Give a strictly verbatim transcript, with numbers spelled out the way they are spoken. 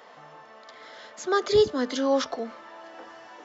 смотреть матрешку